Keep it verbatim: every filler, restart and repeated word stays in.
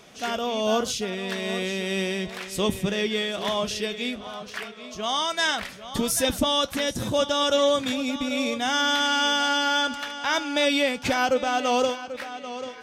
قرار شه. سفره عاشقی جانم تو صفاتت خدا رو میبینم، عمه کربلا رو